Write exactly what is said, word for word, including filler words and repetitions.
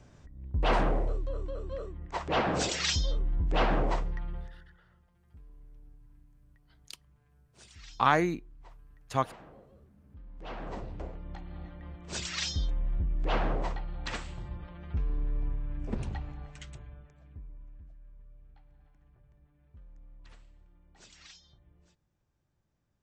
I talked.